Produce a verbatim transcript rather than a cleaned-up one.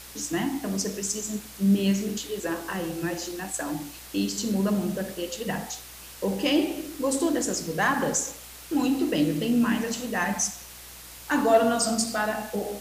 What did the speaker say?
né? Então, você precisa mesmo utilizar a imaginação e estimula muito a criatividade. Ok? Gostou dessas rodadas? Muito bem, eu tenho mais atividades. Agora nós vamos para o